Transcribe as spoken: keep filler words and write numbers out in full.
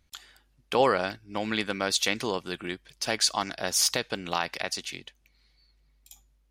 Dora, normally the most gentle of the group, takes on a Stepan-like attitude.